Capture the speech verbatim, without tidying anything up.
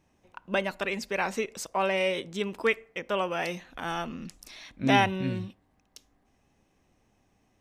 banyak terinspirasi oleh Jim Kwik itu loh, Bay. Um, dan hmm, hmm.